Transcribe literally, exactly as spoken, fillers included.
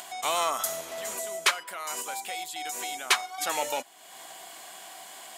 Uh, YouTube dot com slash K G the Phenom. Turn my bump.